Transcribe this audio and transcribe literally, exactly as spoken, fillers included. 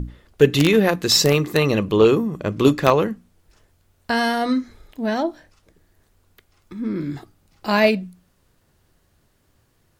But do you have the same thing in a blue, a blue color? Um, well, hmm, I